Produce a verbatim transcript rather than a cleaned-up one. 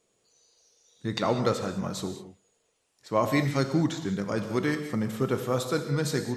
Wir glauben das halt mal so. Es war auf jeden Fall gut, denn der Wald wurde von den Fürther Förstern immer sehr gut